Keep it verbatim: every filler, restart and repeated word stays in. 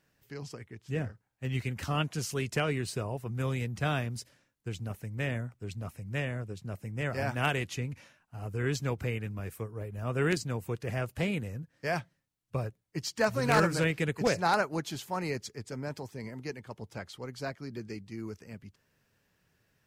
feels like it's yeah. there. And you can consciously tell yourself a million times, there's nothing there, there's nothing there, there's nothing there. Yeah. I'm not itching. Uh, there is no pain in my foot right now. There is no foot to have pain in. Yeah. But it's definitely not nerves a, ain't gonna quit. It's not a, which is funny. It's it's a mental thing. I'm getting a couple texts. What exactly did they do with the amputee?